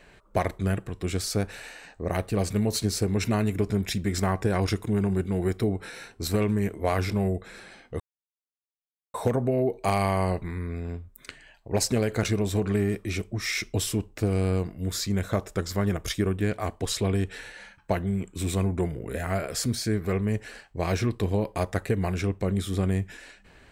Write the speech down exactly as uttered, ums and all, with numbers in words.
partner, protože se vrátila z nemocnice. Možná někdo ten příběh znáte, já ho řeknu jenom jednou větou, s velmi vážnou chorobou a vlastně lékaři rozhodli, že už osud musí nechat takzvaně na přírodě a poslali paní Zuzanu domů. Já jsem si velmi vážil toho a také manžel paní Zuzany